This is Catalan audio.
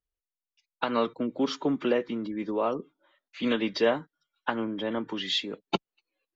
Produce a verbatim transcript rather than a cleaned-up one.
En el concurs complet individual finalitzà en onzena posició.